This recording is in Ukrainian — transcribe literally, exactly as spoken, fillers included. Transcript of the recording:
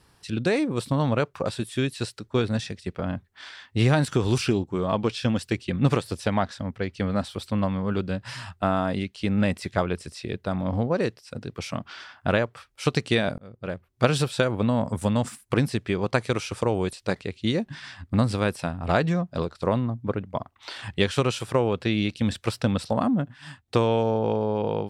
Людей в основному реп асоціюється з такою, знаєш, як типу, гігантською глушилкою або чимось таким. Ну, просто це максимум, про який в нас в основному люди, а, які не цікавляться цією темою, говорять. Це типу, що реп. Що таке реп? Перш за все, воно, воно в принципі, отак і розшифровується так, як і є. Воно називається радіоелектронна боротьба. Якщо розшифровувати її якимись простими словами, то